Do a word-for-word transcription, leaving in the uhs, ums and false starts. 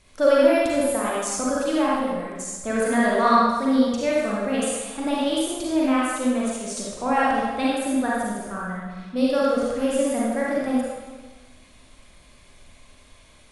Chloe hurried to his side, spoke a few rapid words. There was another long, clinging, tearful embrace, and they hastened to their master and mistress to pour out their thanks and blessings upon them, mingled with praises and fervent thanks.